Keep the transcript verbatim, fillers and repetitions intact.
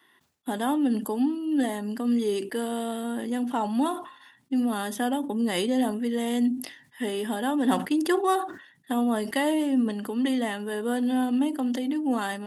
Hồi đó mình cũng làm công việc, ơ, văn phòng á, nhưng mà sau đó cũng nghỉ để làm freelance. Thì hồi đó mình học kiến trúc á, xong rồi cái mình cũng đi làm về bên, ơ, mấy công ty nước ngoài mà